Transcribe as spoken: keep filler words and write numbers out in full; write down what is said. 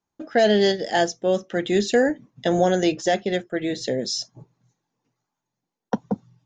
Credited as both producer and one of the executive producers.